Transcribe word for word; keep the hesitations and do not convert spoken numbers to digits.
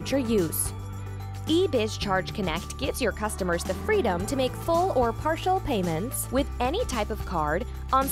future use. eBizCharge Connect gives your customers the freedom to make full or partial payments with any type of card on